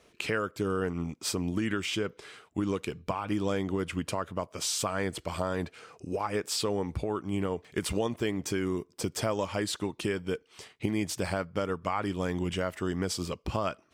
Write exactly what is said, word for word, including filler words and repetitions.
character and some leadership. We look at body language. We talk about the science behind why it's so important. You know, it's one thing to, to tell a high school kid that he needs to have better body language after he misses a putt.